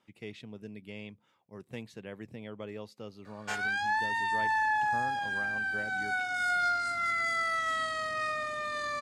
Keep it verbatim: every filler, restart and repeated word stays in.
education within the game, or thinks that everything everybody else does is wrong, everything he does is right, turn around, grab your